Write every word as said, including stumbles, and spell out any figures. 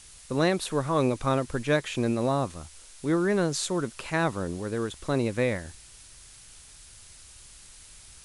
The lamps were hung upon a projection in the lava. We were in a sort of cavern where there was plenty of air.